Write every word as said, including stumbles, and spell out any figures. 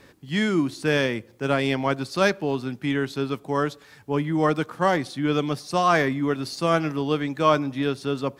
you say that I am my disciples? And Peter says, of course, well, you are the Christ, you are the Messiah, you are the Son of the living God. And Jesus says,